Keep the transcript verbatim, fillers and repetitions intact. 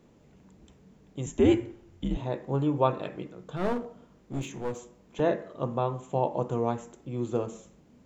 Instead, it had only one admin account which was shared among four authorised users